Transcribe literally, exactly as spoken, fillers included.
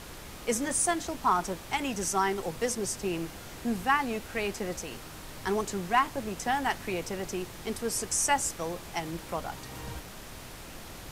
is an essential part of any design or business team who value creativity and want to rapidly turn that creativity into a successful end product.